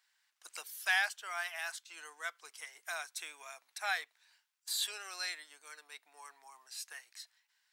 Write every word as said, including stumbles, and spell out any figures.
But the faster I ask you to replicate, uh, to uh, type, sooner or later you're going to make more and more mistakes.